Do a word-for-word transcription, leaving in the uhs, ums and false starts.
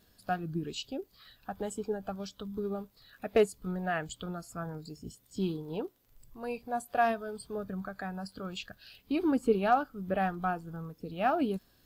ставили дырочки относительно того, что было. Опять вспоминаем, что у нас с вами вот здесь есть тени. Мы их настраиваем, смотрим, какая настроечка. И в материалах выбираем базовый материал.